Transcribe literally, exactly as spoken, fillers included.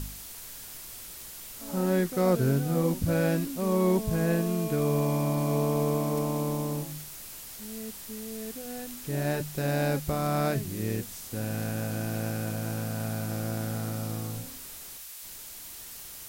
I've got an open, open door. It didn't get there by itself.